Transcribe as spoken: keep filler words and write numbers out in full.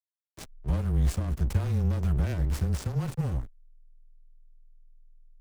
buttery soft Italian leather bags, and so much more.